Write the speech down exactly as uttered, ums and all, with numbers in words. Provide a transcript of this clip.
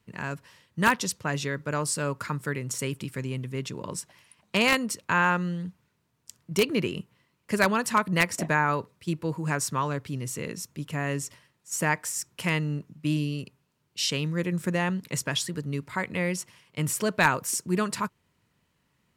of not just pleasure, but also comfort and safety for the individuals and um, dignity. Because I want to talk next about people who have smaller penises, because sex can be shame-ridden for them, especially with new partners and slip-outs. We don't talk